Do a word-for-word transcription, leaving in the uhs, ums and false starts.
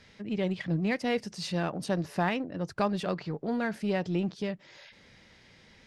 Iedereen die gedoneerd heeft, dat is uh, ontzettend fijn. En dat kan dus ook hieronder via het linkje.